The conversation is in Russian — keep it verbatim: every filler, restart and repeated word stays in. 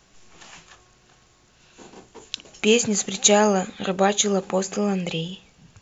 песня с причала рыбачил апостол андрей